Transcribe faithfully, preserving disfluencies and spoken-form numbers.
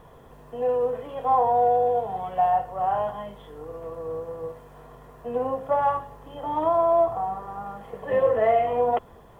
Nous irons la voir un jour, nous partirons sur les